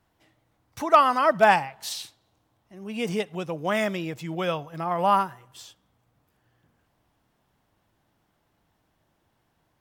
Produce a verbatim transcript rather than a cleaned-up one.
put on our backs and we get hit with a whammy, if you will, in our lives.